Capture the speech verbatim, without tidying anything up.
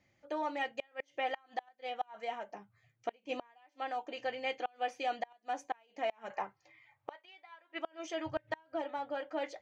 અમે અગિયાર વર્ષ પહેલા અમદાવાદ રહેવા આવ્યા હતા. ફરીથી મહારાષ્ટ્રમાં નોકરી કરીને ત્રણ વર્ષથી અમદાવાદમાં સ્થાયી થયા હતા. પતિએ દારૂ પીવાનું શરૂ કરતા ઘરમાં ઘર ખર્ચ